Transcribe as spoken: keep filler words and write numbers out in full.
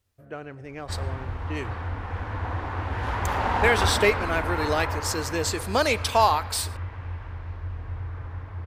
I've done everything else I wanted to do. There's a statement I've really liked that says this: if money talks,